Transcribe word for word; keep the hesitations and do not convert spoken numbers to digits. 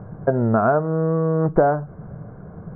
أنعمت